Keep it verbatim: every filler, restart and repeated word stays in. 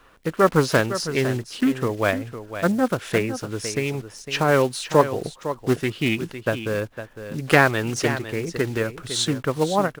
It represents, in an acuter way, another phase of the same child struggle with the heat that the gammons indicate in their pursuit of the water.